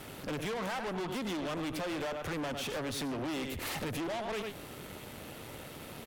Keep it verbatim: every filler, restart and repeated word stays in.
And if you don't have one, we'll give you one. We tell you that pretty much every single week. And if you want one,